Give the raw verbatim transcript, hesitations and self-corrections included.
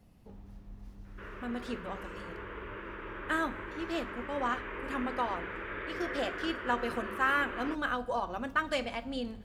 มันมาถีบหนูออกจากเพจอ้าวนี่เพจกูปะวะกูทำมาก่อนนี่คือเพจที่เราเป็นคนสร้างแล้วมึงมาเอากูออกแล้วมันตั้งตัวเองเป็นแอดมิน